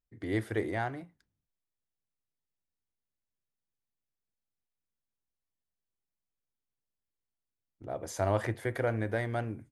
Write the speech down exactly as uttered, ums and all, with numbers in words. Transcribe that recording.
بيفرق يعني؟ لا بس انا واخد فكرة ان دايما